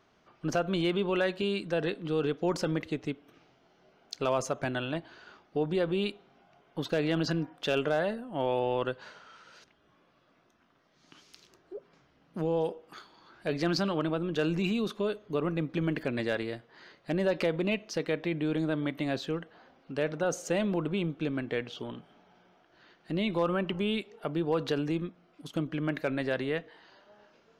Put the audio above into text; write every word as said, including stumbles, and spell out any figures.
उन्होंने साथ में ये भी बोला है कि द जो रिपोर्ट सबमिट की थी लवासा पैनल ने, वो भी अभी उसका एग्जामिनेशन चल रहा है और वो एग्जामिनेशन होने के बाद में जल्दी ही उसको गवर्नमेंट इम्प्लीमेंट करने जा रही है। यानी the cabinet secretary during the meeting assured that the same would be implemented सून। यानी गवर्नमेंट भी अभी बहुत जल्दी उसको इम्प्लीमेंट करने जा रही है।